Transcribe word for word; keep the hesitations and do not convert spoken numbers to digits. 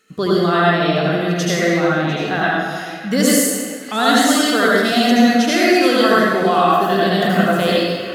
blue limeade, I'm going to do cherry limeade. Uh, this, honestly, for a can, cherry is really hard to pull off. They're going to have a fake